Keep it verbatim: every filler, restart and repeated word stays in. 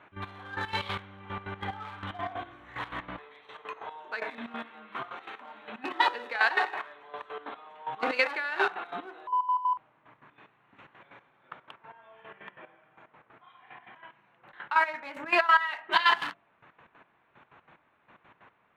Like, it's good? You think it's good? Alright, basically, uh,